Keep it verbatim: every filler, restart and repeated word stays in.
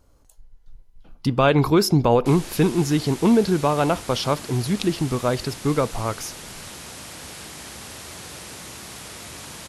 Die beiden größten Bauten finden sich in unmittelbarer Nachbarschaft im südlichen Bereich des Bürgerparks.